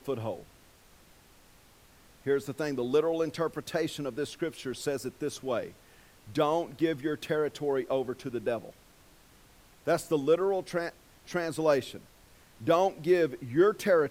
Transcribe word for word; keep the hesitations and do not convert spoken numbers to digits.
foothold. Here's the thing, the literal interpretation of this scripture says it this way: don't give your territory over to the devil. That's the literal tra- translation. Don't give your territory